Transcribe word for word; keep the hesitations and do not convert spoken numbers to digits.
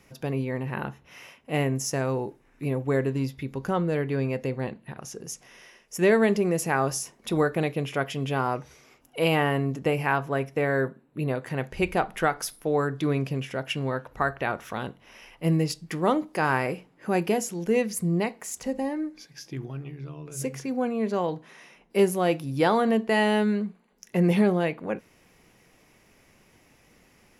It's been a year and a half. And so, you know, where do these people come that are doing it? They rent houses. So they're renting this house to work on a construction job. And they have like their, you know, kind of pickup trucks for doing construction work parked out front. And this drunk guy, who I guess lives next to them. sixty-one years old. I sixty-one think. Years old, is like yelling at them. And they're like, what?